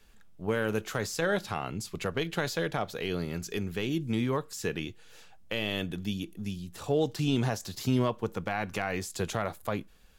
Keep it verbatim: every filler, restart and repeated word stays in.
where the Triceratons, which are big Triceratops aliens, invade New York City, and the the whole team has to team up with the bad guys to try to fight